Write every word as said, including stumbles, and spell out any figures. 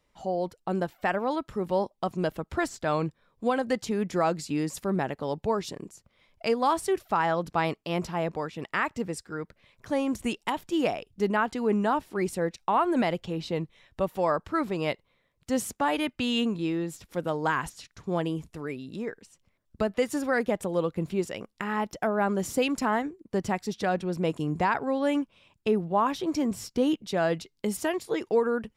hold on the federal approval of mifepristone, one of the two drugs used for medical abortions. A lawsuit filed by an anti-abortion activist group claims the F D A did not do enough research on the medication before approving it, despite it being used for the last twenty-three years. But this is where it gets a little confusing. At around the same time the Texas judge was making that ruling, a Washington state judge essentially ordered